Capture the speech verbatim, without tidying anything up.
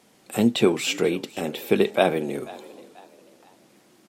Antill Street and Phillip Avenue.